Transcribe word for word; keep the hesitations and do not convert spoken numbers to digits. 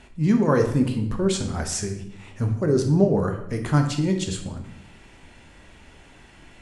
You are a thinking person, I see, and what is more, a conscientious one.